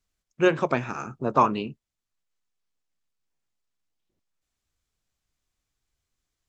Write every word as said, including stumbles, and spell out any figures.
เลื่อนเข้าไปหาณตอนนี้